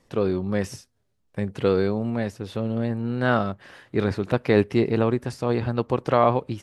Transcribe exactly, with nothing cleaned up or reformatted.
dentro de un mes. Dentro de un mes, eso no es nada. Y resulta que él, tie- él ahorita estaba viajando por trabajo y